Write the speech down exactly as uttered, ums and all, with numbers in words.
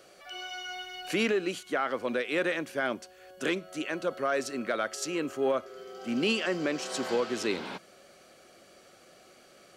Viele Lichtjahre von der Erde entfernt dringt die Enterprise in Galaxien vor, die nie ein Mensch zuvor gesehen hat.